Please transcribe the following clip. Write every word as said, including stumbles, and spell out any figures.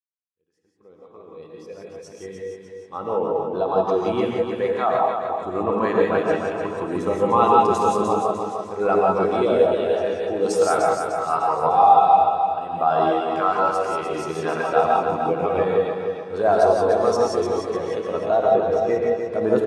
El problema de ellos es que, mano, la mayoría del pecado, uno no puede imaginar porque uno hizo algo malo, todo esto es malo, pero la mayoría es puro estrago, a robar, a invadir casas que se arrendaban, bueno, o sea, son temas que hay que tratar, pero es que también nos